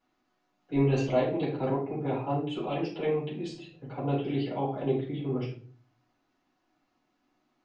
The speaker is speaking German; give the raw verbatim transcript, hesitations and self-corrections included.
Wem das Reiben der Karotten per Hand zu anstrengend ist, der kann natürlich auch eine Küchenmaschine